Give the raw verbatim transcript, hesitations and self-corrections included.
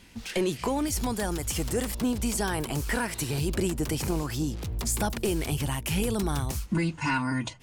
Een iconisch model met gedurfd nieuw design en krachtige hybride technologie. Stap in en geraak helemaal repowered.